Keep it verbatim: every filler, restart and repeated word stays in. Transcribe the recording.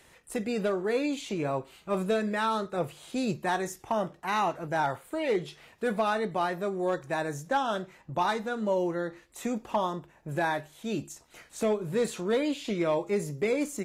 to be the ratio of the amount of heat that is pumped out of our fridge divided by the work that is done by the motor to pump that heat. So this ratio is basically